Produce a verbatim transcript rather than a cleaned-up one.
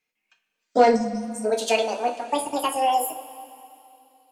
One. So the Witcher journey went from place to place as there is